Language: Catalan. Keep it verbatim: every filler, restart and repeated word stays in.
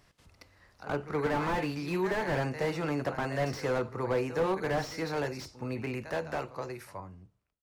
El programari lliure garanteix una independència del proveïdor gràcies a la disponibilitat del codi font.